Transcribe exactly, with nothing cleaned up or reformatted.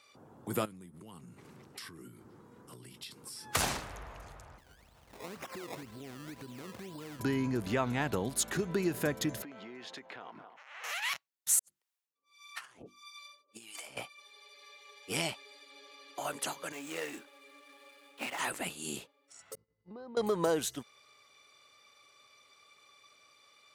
with only one true allegiance. Experts have warned that the mental well-being of young adults could be affected for years to come. Hey, you there? Yeah, I'm talking to you. Get over here. Most of